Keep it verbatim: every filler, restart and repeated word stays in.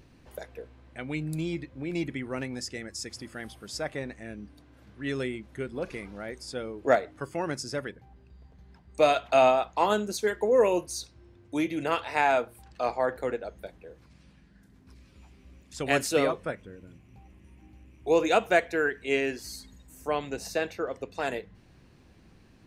vector. And we need we need to be running this game at sixty frames per second and really good looking, right? So right. performance is everything. But uh, on the Spherical Worlds, we do not have a hard-coded up vector. So what's so, the up vector then? Well, the up vector is from the center of the planet